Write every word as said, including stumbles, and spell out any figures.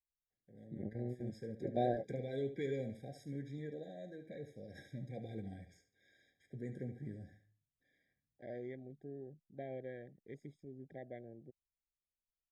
mercado financeiro, trabalho, trabalho operando, faço meu dinheiro lá, daí eu caio fora, não trabalho mais. Fico bem tranquilo. Aí é muito da hora esse estilo de trabalho, né?